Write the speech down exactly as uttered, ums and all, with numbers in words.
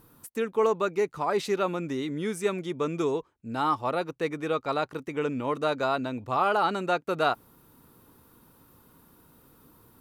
ತಿಳ್ಕೊಳೋ ಬಗ್ಗೆ ಖಾಯ್ಷ್ ಇರ ಮಂದಿ ಮ್ಯೂಸಿಯಂಗಿ ಬಂದು ನಾ ಹೊರಗ್ ತೆಗದಿರೋ ಕಲಾಕೃತಿಗಳನ್ ನೋಡ್ದಾಗ ನಂಗ್ ಭಾಳ ಆನಂದಾಗ್ತದ.